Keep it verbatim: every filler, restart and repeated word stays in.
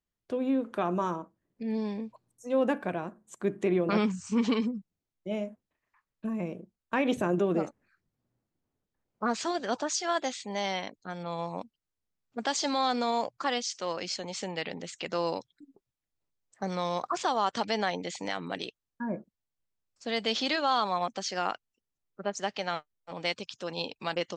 というか、まあ、うん。必要だから作ってるようなうん。ね。はい。愛理さんどうです？あ、そうで、私はですね、あの、私もあの、彼氏と一緒に住んでるんですけど、あの、朝は食べないんですね、あんまり。はい。それで昼は、まあ私が、私だけなので適当に、まあ冷凍